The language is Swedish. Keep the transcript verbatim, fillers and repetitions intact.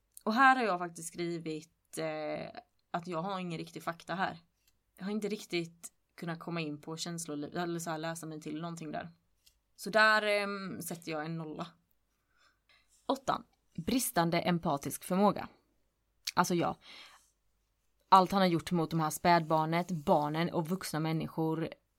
Och här har jag faktiskt skrivit eh, att jag har ingen riktig fakta här. Jag har inte riktigt kunnat komma in på känsloliv eller så här läsa mig till någonting där. Så där eh, sätter jag en nolla. Åttan. Bristande empatisk förmåga. Alltså ja. Allt han har gjort mot de här spädbarnet, barnen och vuxna människor